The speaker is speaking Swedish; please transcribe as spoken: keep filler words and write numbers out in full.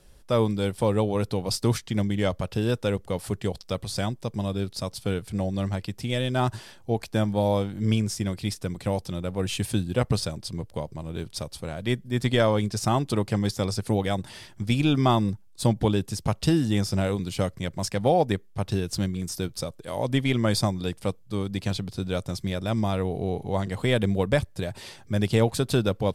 under förra året då var störst inom Miljöpartiet, där uppgav fyrtioåtta procent att man hade utsatts för, för någon av de här kriterierna, och den var minst inom Kristdemokraterna, där var det tjugofyra procent som uppgav att man hade utsatts för det här. Det, det tycker jag var intressant, och då kan man ju ställa sig frågan, vill man som politiskt parti i en sån här undersökning att man ska vara det partiet som är minst utsatt? Ja, det vill man ju sannolikt, för att då, det kanske betyder att ens medlemmar och, och, och engagerade mår bättre. Men det kan ju också tyda på att